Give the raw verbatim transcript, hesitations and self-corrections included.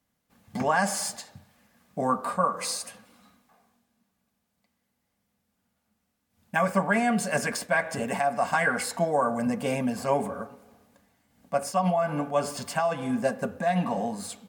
blessed or cursed. Now, with the Rams, as expected, have the higher score when the game is over, but someone was to tell you that the Bengals